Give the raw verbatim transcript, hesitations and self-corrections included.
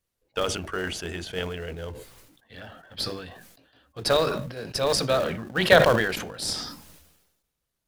thoughts and prayers to his family right now. Yeah, absolutely. Well, tell tell us about recap our beers for us.